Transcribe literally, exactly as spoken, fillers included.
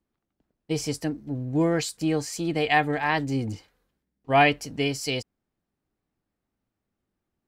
This is the worst D L C they ever added. Right? This is